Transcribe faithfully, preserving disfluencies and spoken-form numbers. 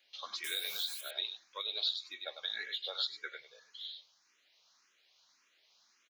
consideri necessari, poden assistir també experts independents.